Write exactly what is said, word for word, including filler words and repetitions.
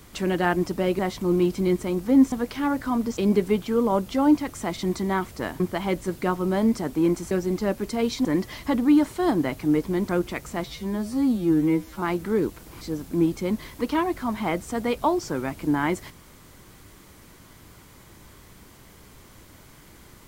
Trinidad and Tobago national meeting in Saint Vincent of a CARICOM individual or joint accession to NAFTA. The heads of government at the Interso's interpretation and had reaffirmed their commitment to approach accession as a unified group. At the meeting, the CARICOM heads said they also recognise